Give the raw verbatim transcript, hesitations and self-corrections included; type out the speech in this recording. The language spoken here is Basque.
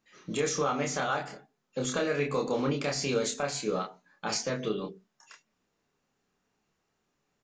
Josu Amezagak Euskal Herriko komunikazio espazioa aztertu du.